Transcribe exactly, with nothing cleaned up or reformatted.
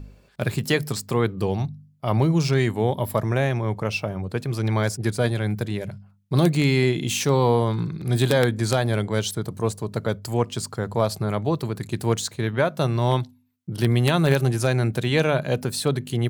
Архитектор строит дом, а мы уже его оформляем и украшаем. Вот этим занимается дизайнер интерьера. Многие еще наделяют дизайнера, говорят, что это просто вот такая творческая классная работа, вы такие творческие ребята, но для меня, наверное, дизайн интерьера — это все-таки не